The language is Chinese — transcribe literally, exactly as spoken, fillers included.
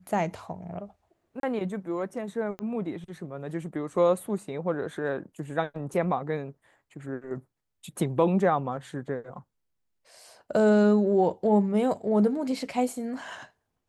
再疼了。那你就比如说健身目的是什么呢？就是比如说塑形，或者是就是让你肩膀更就是就紧绷这样吗？是这样？呃，我我没有，我的目的是开心。